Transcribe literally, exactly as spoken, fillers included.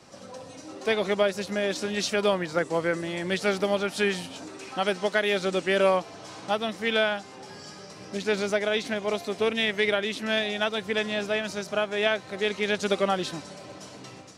Tego chyba jesteśmy jeszcze nieświadomi, że tak powiem, i myślę, że to może przyjść nawet po karierze dopiero. Na tą chwilę myślę, że zagraliśmy po prostu turniej, wygraliśmy i na tą chwilę nie zdajemy sobie sprawy, jak wielkiej rzeczy dokonaliśmy.